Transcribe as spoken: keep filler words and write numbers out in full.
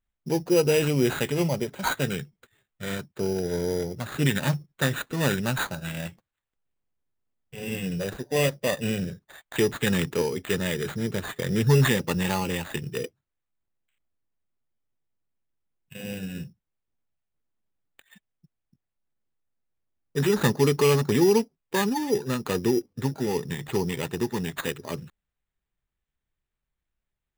僕は大丈夫でしたけど、まあ、で、確かに、えっと、まあ、不利のあった人はいましたね。うん、だからそこはやっぱ、うん、気をつけないといけないですね。確かに。日本人はやっぱ狙われやすいんで。うん。え、ジュンさん、これからなんかヨーロッパの、なんかど、どこをね、興味があって、どこに行きたいとかあるんです